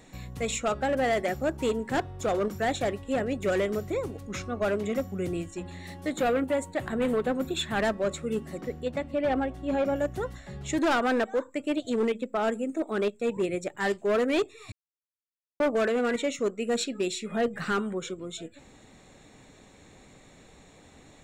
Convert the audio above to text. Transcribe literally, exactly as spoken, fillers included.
তাই সকালবেলা দেখো তিন কাপ চ্যবনপ্রাশ আর কি আমি জলের মধ্যে উষ্ণ গরম জলে গুলে নিয়েছি। তো চ্যবনপ্রাশটা আমি মোটামুটি সারা বছরই খাই। তো এটা খেলে আমার কি হয় বলো তো, শুধু আমার না প্রত্যেকেরই ইমিউনিটি পাওয়ার কিন্তু অনেকটাই বেড়ে যায়। আর গরমে গরমে মানুষের সর্দি কাশি বেশি হয় ঘাম বসে বসে।